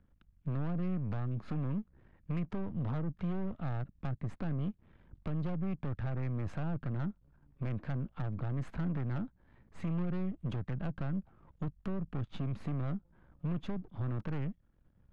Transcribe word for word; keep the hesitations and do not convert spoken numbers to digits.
ᱱᱚᱣᱟᱨᱮ ᱵᱟᱝ ᱥᱩᱢᱩᱝ ᱱᱤᱛᱚᱜ ᱵᱷᱟᱨᱚᱛᱤᱭᱚ ᱟᱨ ᱯᱟᱠᱤᱥᱛᱟᱱᱤ ᱯᱟᱧᱡᱟᱵᱤ ᱴᱚᱴᱷᱟᱨᱮ ᱢᱮᱥᱟ ᱟᱠᱟᱱᱟ, ᱢᱮᱱᱠᱷᱟᱱ ᱟᱯᱷᱜᱟᱱᱤᱥᱛᱷᱟᱱ ᱨᱮᱱᱟᱜ ᱥᱤᱢᱟᱹᱨᱮ ᱡᱚᱴᱮᱫ ᱟᱠᱟᱱ ᱩᱛᱛᱚᱨ ᱯᱚᱪᱷᱤᱢ ᱥᱤᱢᱟᱹ ᱢᱩᱪᱟᱹᱫ ᱦᱚᱱᱚᱛ ᱨᱮ